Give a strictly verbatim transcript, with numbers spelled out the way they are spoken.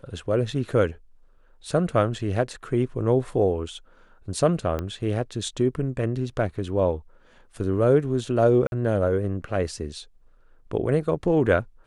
as well as he could. Sometimes he had to creep on all fours, and sometimes he had to stoop and bend his back as well, for the road was low and narrow in places. But when it got broader,